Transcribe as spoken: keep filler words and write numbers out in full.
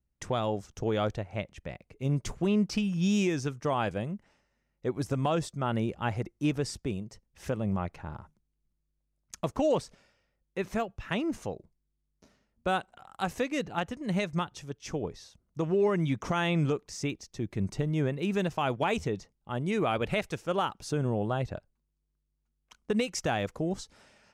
twelve Toyota hatchback. In twenty years of driving, it was the most money I had ever spent filling my car. Of course, it felt painful, but I figured I didn't have much of a choice. The war in Ukraine looked set to continue, and even if I waited, I knew I would have to fill up sooner or later. The next day, of course,